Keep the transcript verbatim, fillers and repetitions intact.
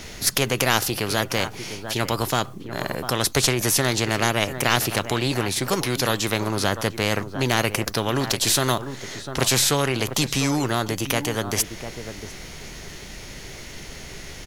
schede grafiche usate fino a poco fa eh, con la specializzazione in generare grafica, poligoni sui computer, oggi vengono usate per minare criptovalute. Ci sono processori, le T P U, no, dedicati ad addestramento